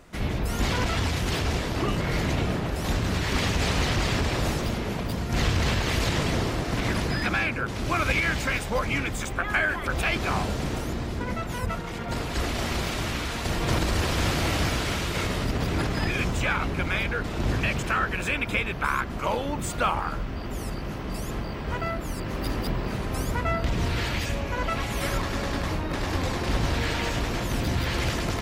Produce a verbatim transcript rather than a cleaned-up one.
Commander, one of the air transport units is preparing for takeoff. Good job, Commander. Your next target is indicated by a gold star.